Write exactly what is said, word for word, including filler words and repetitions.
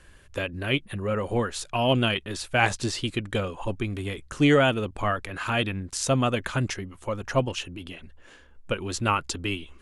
that night and rode a horse all night as fast as he could go, hoping to get clear out of the park and hide in some other country before the trouble should begin. But it was not to be.